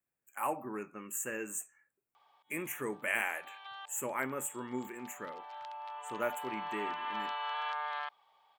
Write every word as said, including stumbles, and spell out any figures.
algorithm says intro bad, so I must remove intro. So that's what he did, and it